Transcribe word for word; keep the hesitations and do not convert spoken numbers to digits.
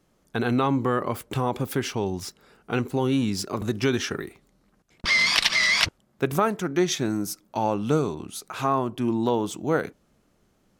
and a number of top officials and employees of the judiciary. The divine traditions are laws. How do laws work?